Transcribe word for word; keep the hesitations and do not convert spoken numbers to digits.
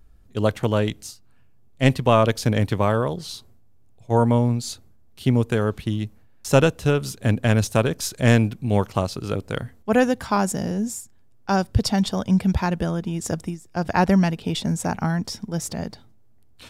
electrolytes, antibiotics and antivirals, hormones, chemotherapy, sedatives and anesthetics, and more classes out there. What are the causes of potential incompatibilities of these of other medications that aren't listed?